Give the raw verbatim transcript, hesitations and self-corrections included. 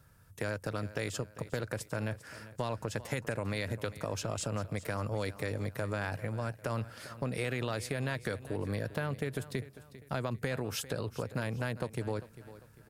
Ja ajatellaan, että ei se ole pelkästään ne valkoiset heteromiehet, jotka osaa sanoa, että mikä on oikein ja mikä väärin, vaan että on, on erilaisia näkökulmia. Tämä on tietysti aivan perusteltu, että näin, näin toki voi